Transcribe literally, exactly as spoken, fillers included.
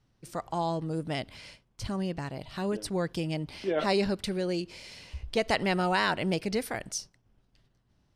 for All movement. Tell me about it, how it's working, and yeah. how you hope to really get that memo out and make a difference.